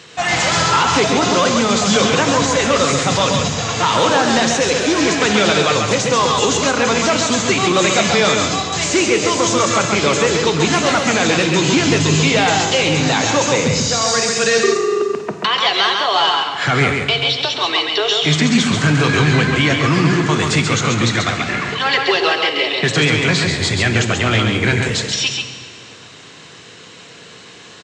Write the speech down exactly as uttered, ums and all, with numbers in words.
Hace cuatro años logramos el oro en Japón. Ahora la selección española de baloncesto busca revalidar su título de campeón. Sigue todos los partidos del combinado nacional en el Mundial de Turquía en la COPE. Ha llamado a... Javier. En estos momentos... Estoy disfrutando de un buen día con un grupo de chicos con discapacidad. No le puedo atender. Estoy en clase enseñando español a inmigrantes. Sí.